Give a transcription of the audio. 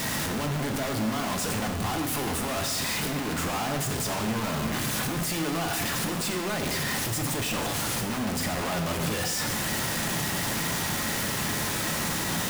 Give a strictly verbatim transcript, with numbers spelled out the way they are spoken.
one hundred thousand miles that hit a body full of rust into a drive that's all your own. Look to your left, look to your right. It's official. No one's got a ride like this.